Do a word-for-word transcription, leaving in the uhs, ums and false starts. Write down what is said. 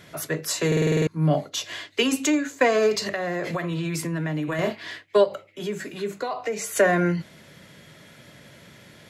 That's a bit too much. These do fade uh, when you're using them anyway, but you've you've got this um,